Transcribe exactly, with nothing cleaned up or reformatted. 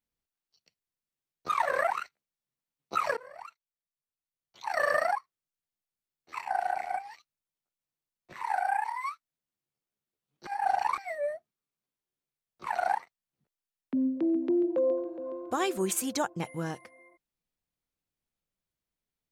by voicey dot network.